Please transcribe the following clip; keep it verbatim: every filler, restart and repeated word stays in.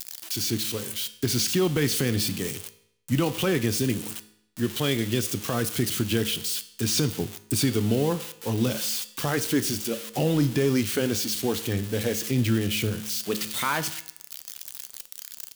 to six players. It's a skill-based fantasy game. You don't play against anyone. You're playing against the Prize Picks projections. It's simple. It's either more or less. Prize Picks is the only daily fantasy sports game that has injury insurance. With Prize